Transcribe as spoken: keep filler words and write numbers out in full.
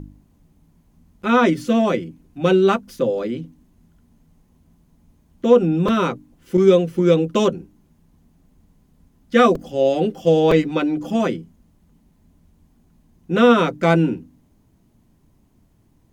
อ้ายซ้อยมันลักสอยต้นมากเฟืองเฟืองต้นเจ้าของคอยมันค่อยหน้ากัน